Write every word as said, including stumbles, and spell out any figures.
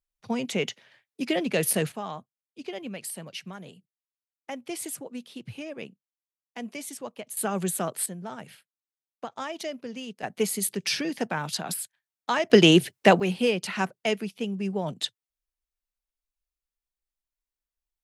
pointed, you can only go so far. You can only make so much money. And this is what we keep hearing. And this is what gets our results in life. But I don't believe that this is the truth about us. I believe that we're here to have everything we want.